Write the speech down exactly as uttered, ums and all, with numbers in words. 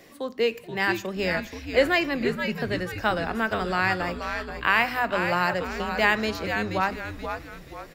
full, thick, natural hair. It's not even because of this color. I'm not gonna lie. Like, I have a lot of heat damage. If you watch.